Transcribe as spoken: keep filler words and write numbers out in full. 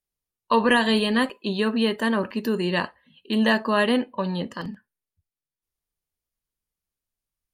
Obra gehienak hilobietan aurkitu dira, hildakoaren oinetan.